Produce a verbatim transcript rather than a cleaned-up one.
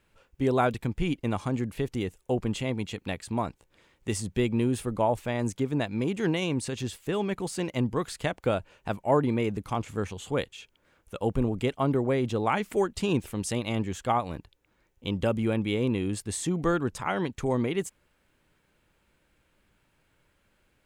be allowed to compete in the one hundred fiftieth Open Championship next month. This is big news for golf fans given that major names such as Phil Mickelson and Brooks Koepka have already made the controversial switch. The Open will get underway July fourteenth from Saint Andrews, Scotland. In W N B A news, the Sue Bird Retirement Tour made its